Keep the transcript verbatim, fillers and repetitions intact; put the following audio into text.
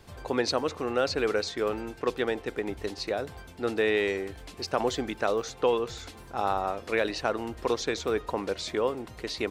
Comenzamos con una celebración propiamente penitencial, donde estamos invitados todos a realizar un proceso de conversión que siempre